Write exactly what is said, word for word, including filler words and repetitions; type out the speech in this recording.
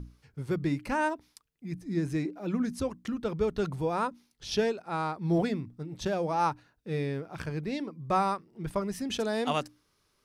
ובעיקר זה עלול ליצור תלות הרבה יותר גבוהה של המורים, אנשי ההוראה החרדים, במפרנסים שלהם. אבל